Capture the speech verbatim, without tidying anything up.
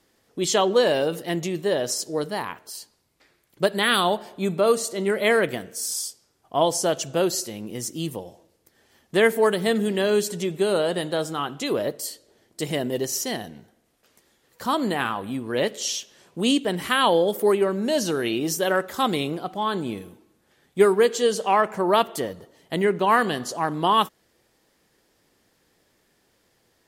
We shall live and do this or that. But now you boast in your arrogance. All such boasting is evil. Therefore, to him who knows to do good and does not do it, to him it is sin. Come now, you rich, weep and howl for your miseries that are coming upon you. Your riches are corrupted, and your garments are moth.